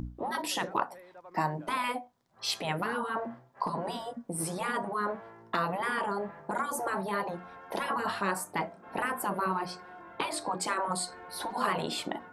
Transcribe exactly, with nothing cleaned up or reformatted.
Na przykład canté, śpiewałam, comí, zjadłam, hablaron, rozmawiali, trabajaste, pracowałeś, escuchamos, słuchaliśmy.